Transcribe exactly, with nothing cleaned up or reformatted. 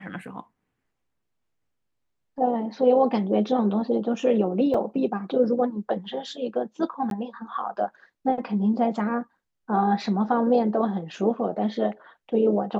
什么时候。对，所以我感觉这种东西就是有利有弊吧。就如果你本身是一个自控能力很好的，那肯定在家呃什么方面都很舒服。但是对于我这